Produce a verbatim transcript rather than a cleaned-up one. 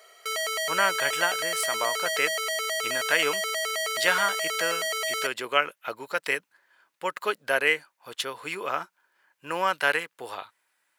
ᱚᱱᱟ ᱜᱷᱟᱰᱞᱟᱜ ᱨᱮ ᱥᱟᱢᱵᱟᱣ ᱠᱟᱛᱮᱫ ᱤᱱᱟᱹ ᱛᱟᱭᱚᱢ ᱡᱟᱦᱟᱸ ᱤᱛᱟᱹ ᱤᱛᱟᱹ ᱡᱚᱜᱟᱲ ᱟᱹᱜᱩ ᱠᱟᱛᱮᱫ ᱯᱚᱴᱠᱚᱡ ᱫᱟᱨᱮ ᱦᱚᱪᱚ ᱦᱩᱭᱩᱜᱼᱟ᱾ ᱱᱚᱣᱟ ᱫᱟᱨᱮ ᱯᱚᱦᱟ